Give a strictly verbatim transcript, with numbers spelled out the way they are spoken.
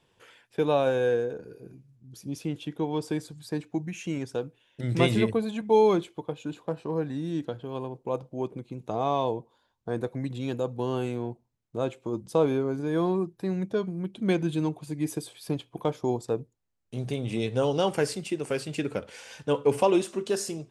sei lá, é, me sentir que eu vou ser insuficiente pro bichinho, sabe? Mas seja Entendi. coisa de boa, tipo, cachorro, deixa o cachorro ali, cachorro leva pro lado pro outro no quintal, aí dá comidinha, dá banho, dá, tipo, sabe? Mas aí eu tenho muita, muito medo de não conseguir ser suficiente pro cachorro, sabe? Entendi. Não, não, faz sentido, faz sentido, cara. Não, eu falo isso porque assim.